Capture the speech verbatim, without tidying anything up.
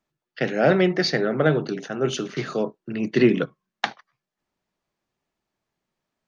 Generalmente se nombran utilizando el sufijo "nitrilo".